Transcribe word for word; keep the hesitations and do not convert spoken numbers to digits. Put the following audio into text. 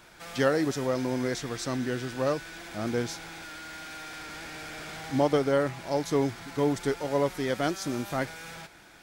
Jerry was a well-known racer for some years as well, and his mother there also goes to all of the events, and in fact